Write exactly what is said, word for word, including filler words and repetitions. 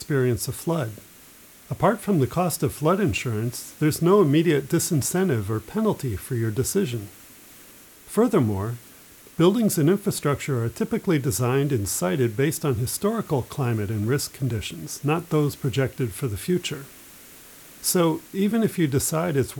experience a flood. Apart from the cost of flood insurance, there's no immediate disincentive or penalty for your decision. Furthermore, buildings and infrastructure are typically designed and sited based on historical climate and risk conditions, not those projected for the future. So even if you decide it's